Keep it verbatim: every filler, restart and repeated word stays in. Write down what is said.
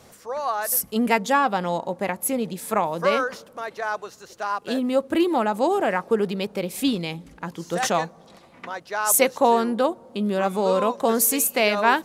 ingaggiavano operazioni di frode, il mio primo lavoro era quello di mettere fine a tutto ciò. Secondo, il mio lavoro consisteva